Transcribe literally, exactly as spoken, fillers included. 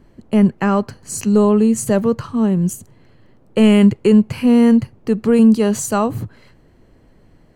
and out slowly several times, and intend to bring yourself